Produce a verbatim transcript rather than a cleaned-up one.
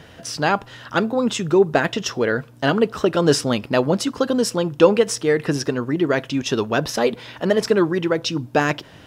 Snap, I'm going to go back to Twitter and I'm going to click on this link. Now, once you click on this link, don't get scared because it's going to redirect you to the website and then it's going to redirect you back